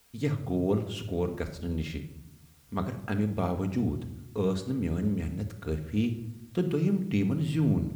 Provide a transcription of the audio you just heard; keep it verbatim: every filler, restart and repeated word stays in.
यह goal score गछन निश मगर अमि बावजूद ٲس नہٕ میٲنۍ محنت کٲفی تہٕ دوٚیِم ٹیمن زیوٗن